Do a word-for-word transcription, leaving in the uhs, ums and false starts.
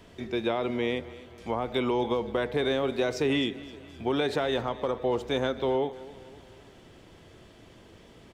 इंतज़ार में वहाँ के लोग बैठे रहे और जैसे ही बुल्ले शाह यहाँ पर पहुँचते हैं तो